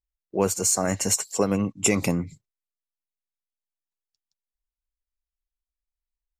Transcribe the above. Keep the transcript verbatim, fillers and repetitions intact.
was the scientist Fleming Jenkin.